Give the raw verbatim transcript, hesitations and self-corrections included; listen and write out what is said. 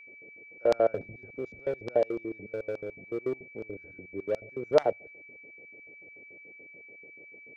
as discussões aí no grupo de WhatsApp.